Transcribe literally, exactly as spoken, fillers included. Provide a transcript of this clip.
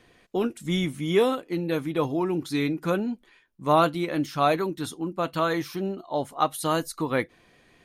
Und wie wir in der Wiederholung sehen können, war die Entscheidung des Unparteiischen auf Abseits korrekt.